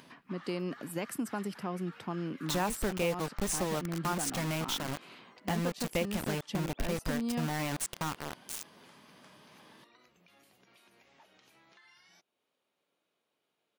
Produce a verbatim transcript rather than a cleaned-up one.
Mit den sechsundzwanzigtausend Tonnen Jasper gave a whistle of consternation and looked vacantly from the paper to Marian's countenance.